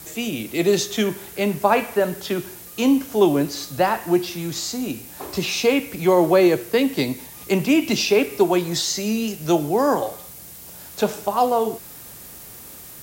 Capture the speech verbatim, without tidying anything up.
feed. It is to invite them to influence that which you see, to shape your way of thinking, indeed to shape the way you see the world, to follow